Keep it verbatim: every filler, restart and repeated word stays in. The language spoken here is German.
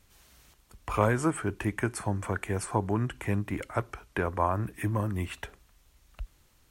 Preise für Tickets vom Verkehrsverbund kennt die App der Bahn immer nicht.